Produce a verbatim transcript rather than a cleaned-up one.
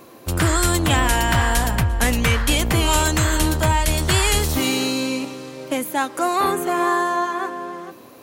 Fais ça comme ça.